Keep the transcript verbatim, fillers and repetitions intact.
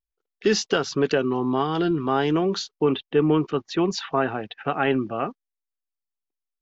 Ist das mit der normalen Meinungs- und Demonstrationsfreiheit vereinbar?